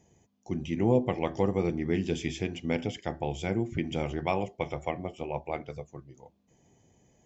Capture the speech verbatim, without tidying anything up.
Continua per la corba de nivell de sis-cents metres cap al zero fins a arribar a les plataformes de la planta de formigó.